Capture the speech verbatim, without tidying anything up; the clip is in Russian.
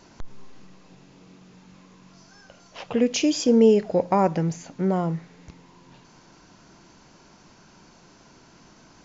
включи семейку адамс на